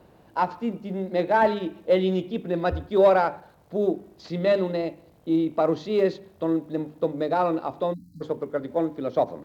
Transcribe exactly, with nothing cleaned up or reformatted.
αυτή τη μεγάλη ελληνική πνευματική ώρα που σημαίνουν οι παρουσίες των, των μεγάλων αυτών αριστοκρατικών φιλοσόφων.